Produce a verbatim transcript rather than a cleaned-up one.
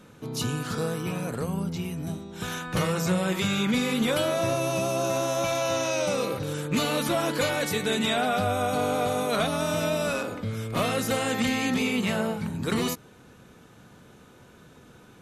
Тихая родина, позови меня на закате дня, позови меня грустно.